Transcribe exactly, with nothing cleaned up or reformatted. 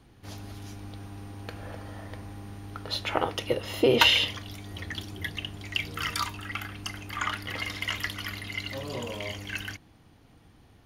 Just try not to get a fish.